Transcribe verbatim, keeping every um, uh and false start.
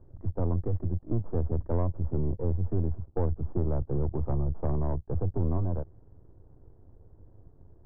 täällä on keskityt itseesi etkä lapsisi, niin ei se syyllisyys poistu sillä, että joku sanoo, että saa nauttia. Se tunne on edelleen.